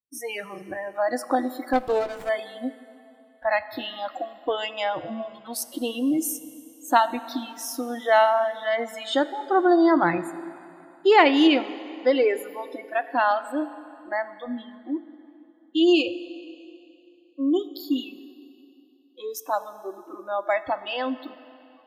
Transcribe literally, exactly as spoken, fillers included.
erros, né? Várias qualificadoras aí, para quem acompanha o mundo dos crimes, sabe que isso já, já existe, já tem um probleminha a mais. E aí, beleza, voltei para casa, né, no domingo, e nem que eu estava andando pelo meu apartamento,